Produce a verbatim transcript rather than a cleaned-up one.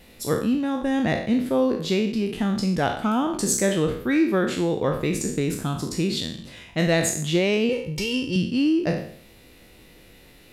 or email them at info at j d accounting dot com to schedule a free virtual or face-to-face consultation. And that's J D E E